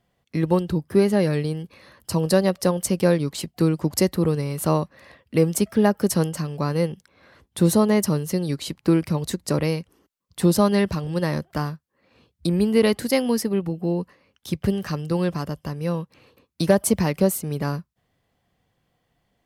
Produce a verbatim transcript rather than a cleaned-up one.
일본 도쿄에서 열린 정전협정 체결 육십 돌 국제토론회에서 램지 클라크 전 장관은 조선의 전승 육십 돌 경축절에 조선을 방문하였다. 인민들의 투쟁 모습을 보고 깊은 감동을 받았다며 이같이 밝혔습니다.